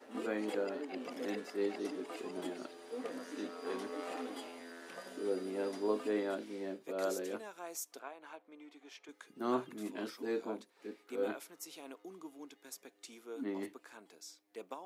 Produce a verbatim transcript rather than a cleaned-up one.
venga en seis y que tenía über blockejagingen Das unerreißt dreieinhalbminütige Stück no, Marktforschung hört. Dem eröffnet sich eine ungewohnte Perspektive nee. auf Bekanntes. Der Bau